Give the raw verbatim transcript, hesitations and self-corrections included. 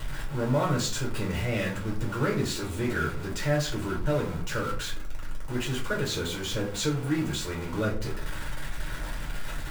Romanus took in hand with the greatest vigor the task of repelling the Turks, which his predecessors had so grievously neglected.